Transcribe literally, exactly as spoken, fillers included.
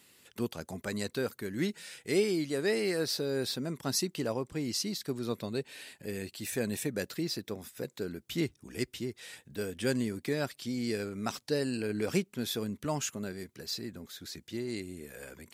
d'autres accompagnateurs que lui. Et il y avait ce, ce même principe qu'il a repris ici, ce que vous entendez, euh, qui fait un effet batterie, c'est en fait le pied, ou les pieds de John Lee Hooker qui euh, martèle le rythme sur une planche qu'on avait placée donc sous ses pieds et euh, avec